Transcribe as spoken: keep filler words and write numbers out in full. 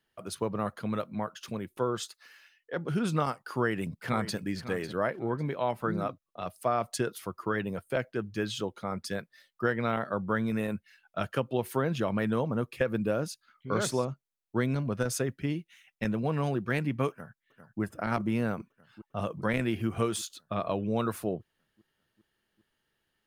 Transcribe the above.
this webinar coming up March twenty-first. Who's not creating content these content. days, right? Well, we're going to be offering mm-hmm. up uh, five tips for creating effective digital content. Greg and I are bringing in a couple of friends. Y'all may know them. I know Kevin does. Yes. Ursula Ringham with S A P, and the one and only Brandy Boatner with I B M. Uh, Brandy, who hosts uh, a wonderful